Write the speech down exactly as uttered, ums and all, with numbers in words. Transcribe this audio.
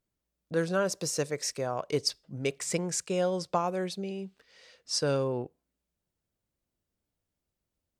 there's not a specific scale. It's mixing scales bothers me. So